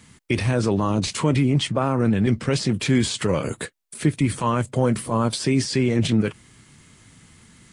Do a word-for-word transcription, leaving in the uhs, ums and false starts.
It has a large twenty inch bar and an impressive two-stroke, fifty-five point five c c engine that